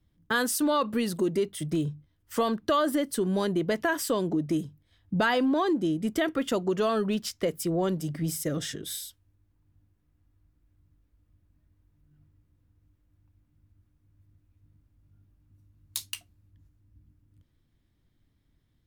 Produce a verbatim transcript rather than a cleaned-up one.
and small breeze go dey today. From Thursday to Monday, better sun go dey. By Monday, the temperature go don reach thirty-one degrees Celsius.